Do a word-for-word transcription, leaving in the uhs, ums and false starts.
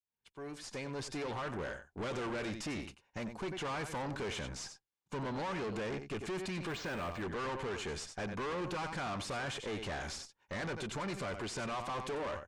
Proof stainless steel hardware, weather-ready teak, and quick-dry foam cushions. For Memorial Day, get fifteen percent off your Burrow purchase at burrow dot com slash A cast and up to twenty-five percent off outdoor.